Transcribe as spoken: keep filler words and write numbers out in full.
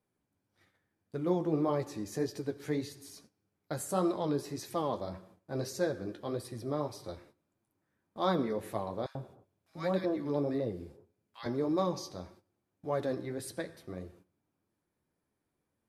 The Lord Almighty says to the priests, "A son honours his father, and a servant honours his master. I am your father. Why don't you honour me? I'm your master. Why don't you respect me?"